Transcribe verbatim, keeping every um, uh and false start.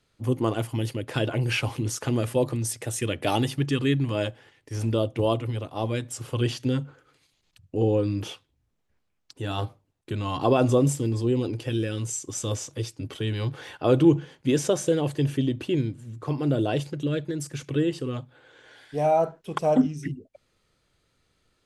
wird man einfach manchmal kalt angeschaut. Und es kann mal vorkommen, dass die Kassierer gar nicht mit dir reden, weil die sind da dort, um ihre Arbeit zu verrichten. Ne? Und ja, genau. Aber ansonsten, wenn du so jemanden kennenlernst, ist das echt ein Premium. Aber du, wie ist das denn auf den Philippinen? Kommt man da leicht mit Leuten ins Gespräch oder? Ja, total easy.